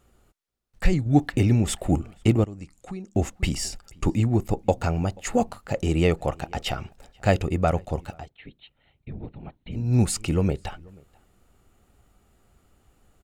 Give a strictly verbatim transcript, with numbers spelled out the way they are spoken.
Ka iwuok Elimu School, idwaro dhi Queen of Peace, to iwuotho okang' machuok ka irieyo korka acham, kaeto ibaro korka achwich, iwuotho matin nus kilomita.